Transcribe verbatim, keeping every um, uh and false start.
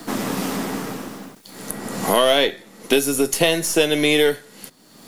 Alright, this is a ten centimeter